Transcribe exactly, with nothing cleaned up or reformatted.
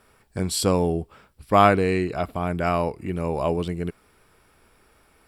And so Friday, I find out, you know, I wasn't going to